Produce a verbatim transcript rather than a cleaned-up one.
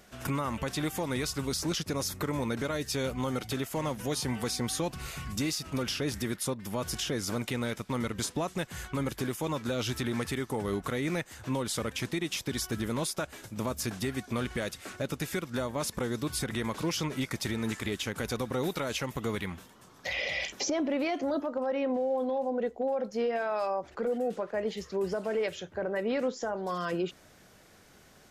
к нам по телефону. Если вы слышите нас в Крыму, набирайте номер телефона восемь восемьсот десять ноль шесть девятьсот двадцать шесть. Звонки на этот номер бесплатны. Номер телефона для жителей материковой Украины ноль сорок четыре четыреста девяносто двадцать девять ноль пять. Этот эфир для вас проведут Сергей Макрушин и Катерина Некреча. Катя, доброе утро. О чем поговорим? Всем привет! Мы поговорим о новом рекорде в Крыму по количеству заболевших коронавирусом. Еще